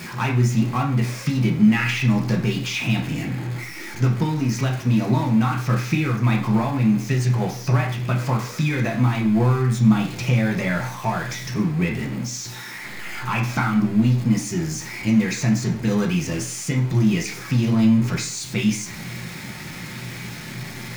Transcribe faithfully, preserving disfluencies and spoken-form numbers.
I was the undefeated national debate champion. The bullies left me alone not for fear of my growing physical threat, but for fear that my words might tear their heart to ribbons. I found weaknesses in their sensibilities as simply as feeling for space